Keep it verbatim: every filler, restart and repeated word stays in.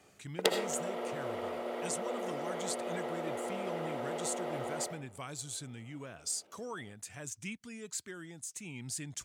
communities they care about. As one of the largest integrated fee-only registered investment advisors in the U S, Corient has deeply experienced teams in